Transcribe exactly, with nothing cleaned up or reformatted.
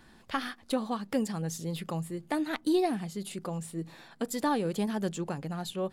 他就花更长的时间去公司，但他依然还是去公司，而直到有一天他的主管跟他说